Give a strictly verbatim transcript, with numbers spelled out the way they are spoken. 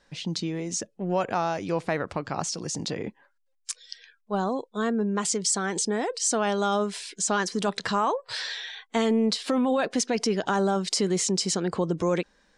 Question to you is, what are your favourite podcasts to listen to? Well, I'm a massive science nerd, so I love Science with Doctor Karl. And from a work perspective, I love to listen to something called The Broad